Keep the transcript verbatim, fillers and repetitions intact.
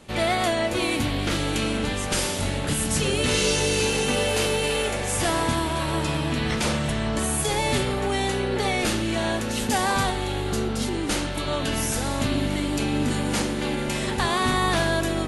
there is, 'cause tears are the same when they are trying to blow something good out of